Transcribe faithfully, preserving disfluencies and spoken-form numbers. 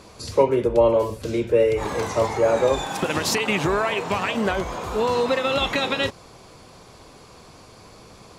It's probably the one on Felipe and Santiago. But the Mercedes right behind now. Whoa, bit of a lock up and a...